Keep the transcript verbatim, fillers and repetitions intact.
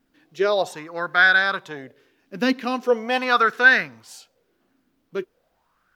jealousy, or bad attitude. And they come from many other things. But